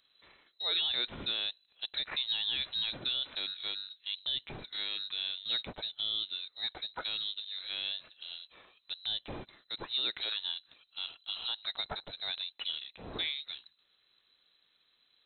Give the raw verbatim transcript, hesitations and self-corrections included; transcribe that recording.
Well, yes, uh, I think I learned myself of um, techniques around uh, circuitry mode, uh, weapon panel that you had, uh, the next, with the other kind of uh, a hundred weapons and running tank.